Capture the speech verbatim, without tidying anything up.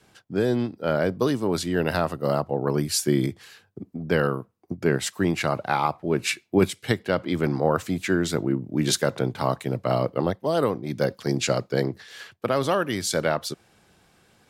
Then uh, I believe it was a year and a half ago, Apple released the their their screenshot app, which which picked up even more features that we we just got done talking about. I'm like, well, I don't need that clean shot thing, but I was already set apps